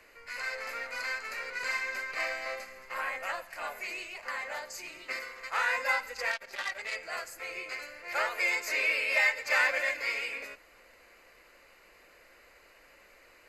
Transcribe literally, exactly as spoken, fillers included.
I love coffee, I love tea. I love the jam and jive and it loves me. Coffee and tea and the jiving and me.